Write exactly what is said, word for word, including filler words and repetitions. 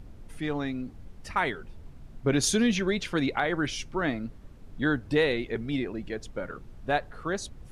feeling tired. But as soon as you reach for the Irish Spring, your day immediately gets better. That crisp